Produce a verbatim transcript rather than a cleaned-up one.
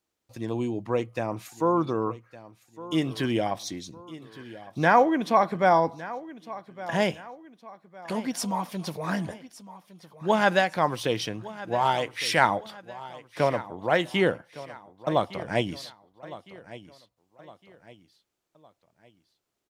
you know, we will break down further into the offseason. Now we're going to talk about, now we're going to talk about, hey, go get some offensive linemen. We'll have that conversation right shout coming up right here. I Locked On Aggies. I Locked On Aggies. I Locked On Aggies.